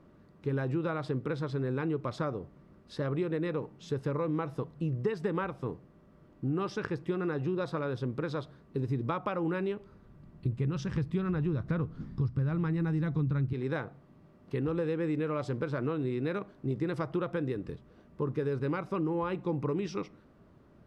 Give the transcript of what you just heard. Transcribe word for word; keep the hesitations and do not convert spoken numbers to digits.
que la ayuda a las empresas en el año pasado se abrió en enero, se cerró en marzo y desde marzo no se gestionan ayudas a las empresas, es decir, va para un año en que no se gestionan ayudas. Claro, Cospedal mañana dirá con tranquilidad que no le debe dinero a las empresas, no, ni dinero, ni tiene facturas pendientes, porque desde marzo no hay compromisos